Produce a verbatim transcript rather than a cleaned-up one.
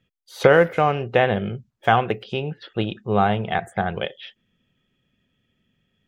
Sir John Denham found the King's fleet lying at Sandwich.